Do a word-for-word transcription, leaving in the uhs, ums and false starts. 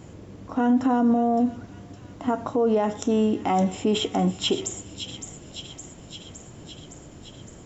Guacamole, Takoyaki and Fish and Chips